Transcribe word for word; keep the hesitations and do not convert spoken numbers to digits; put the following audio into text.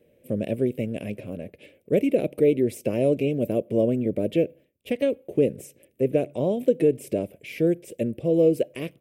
From everything iconic. Ready to upgrade your style game without blowing your budget? Check out Quince. They've got all the good stuff, shirts and polos, act